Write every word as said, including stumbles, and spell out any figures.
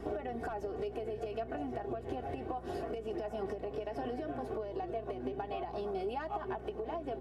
pero en caso de que se llegue a presentar cualquier tipo de situación que requiera solución, pues poderla atender de manera inmediata, articulada y